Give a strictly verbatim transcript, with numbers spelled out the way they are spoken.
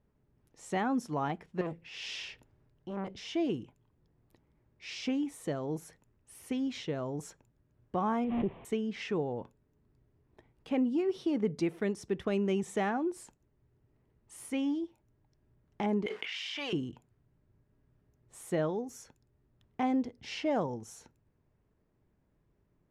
sounds like the sh in she. She sells seashells by the seashore. Can you hear the difference between these sounds? See and she. Sells and shells.